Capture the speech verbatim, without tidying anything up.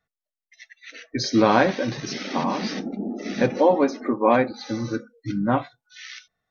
His life and his past had always provided him with enough